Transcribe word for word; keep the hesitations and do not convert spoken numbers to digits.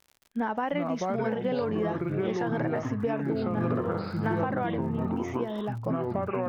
Navarrerismo ergel hori da, desagerrarazi behar duguna, Nafarroaren minbizia delako.